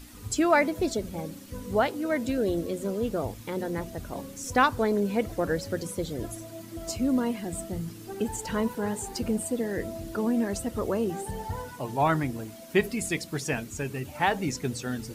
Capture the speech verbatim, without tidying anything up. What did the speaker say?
To our division head, what you are doing is illegal and unethical. Stop blaming headquarters for decisions. To my husband, it's time for us to consider going our separate ways. Alarmingly, fifty-six percent said they'd had these concerns